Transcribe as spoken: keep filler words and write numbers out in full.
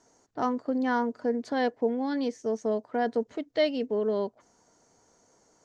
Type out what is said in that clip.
난 그냥 근처에 공원이 있어서 그래도 풀떼기 보러